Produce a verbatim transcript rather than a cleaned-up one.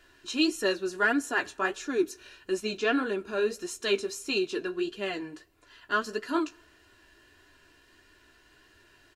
she says was ransacked by troops as the general imposed a state of siege at the weekend. Out of the country